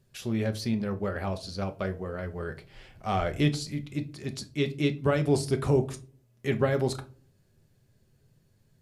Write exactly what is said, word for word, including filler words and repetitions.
actually have seen their warehouses out by where I work. Uh, it's it it it's it it rivals the Coke. It rivals